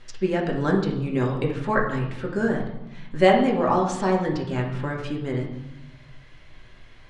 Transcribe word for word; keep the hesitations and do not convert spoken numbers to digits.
to be up in London, you know, in a fortnight for good. Then they were all silent again for a few minutes.